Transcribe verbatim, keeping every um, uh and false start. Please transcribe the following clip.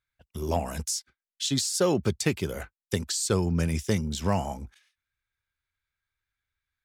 Lawrence. She's so particular, thinks so many things wrong.